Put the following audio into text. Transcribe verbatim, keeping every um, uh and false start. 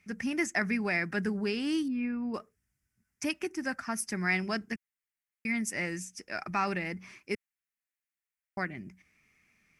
the paint is everywhere, but the way you take it to the customer and what the experience is about it is important.